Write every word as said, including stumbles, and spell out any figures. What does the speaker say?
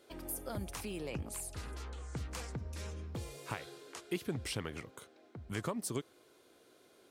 Facts und Feelings. Hi, ich bin Przemek Żuk. Willkommen zurück